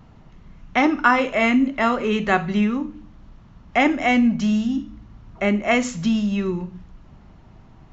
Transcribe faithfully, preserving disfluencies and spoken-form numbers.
M I N L A W, M N D and S D U